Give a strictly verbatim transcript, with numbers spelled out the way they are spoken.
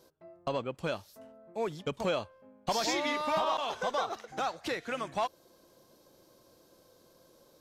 봐봐 몇 퍼야? 어 이 몇 퍼야? 봐봐 십이 퍼. 봐봐 봐봐. 야 오케이 그러면 과